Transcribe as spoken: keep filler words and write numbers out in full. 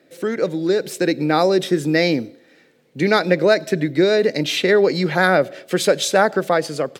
fruit of lips that acknowledge his name. Do not neglect to do good and share what you have, for such sacrifices are